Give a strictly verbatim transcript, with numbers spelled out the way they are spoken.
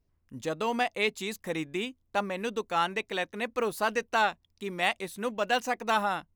ਜਦੋਂ ਮੈਂ ਇਹ ਚੀਜ਼ ਖ਼ਰੀਦੀ ਤਾਂ ਮੈਨੂੰ ਦੁਕਾਨ ਦੇ ਕਲਰਕ ਨੇ ਭਰੋਸਾ ਦਿੱਤਾ ਕਿ ਮੈਂ ਇਸ ਨੂੰ ਬਦਲ ਸਕਦਾ ਹਾਂ।